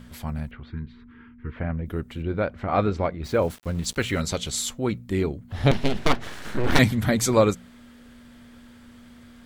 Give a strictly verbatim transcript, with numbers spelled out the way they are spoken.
financial sense for a family group to do that. For others like yourself, when you, especially on such a sweet deal, it makes a lot of